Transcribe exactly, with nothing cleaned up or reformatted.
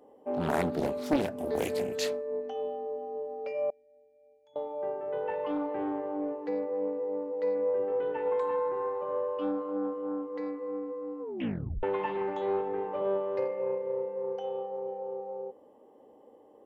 the mind being clear, awakened.